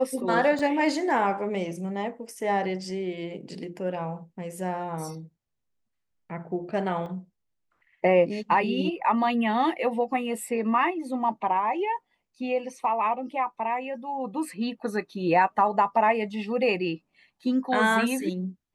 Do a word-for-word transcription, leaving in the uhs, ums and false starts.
O mar eu gostoso. já imaginava mesmo, né? Por ser área de, de litoral, mas a, a Cuca não. É, E, e- aí amanhã eu vou conhecer mais uma praia que eles falaram que é a praia do- dos ricos aqui, é a tal da Praia de Jurerê, que ah, inclusive sim.